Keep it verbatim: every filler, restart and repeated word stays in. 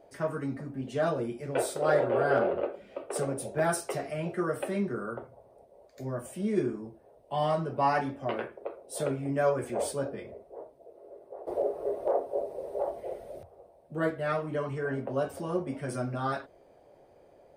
covered in goopy jelly, it'll slide around. So it's best to anchor a finger or a few on the body part so you know if you're slipping. Right now we don't hear any blood flow because I'm not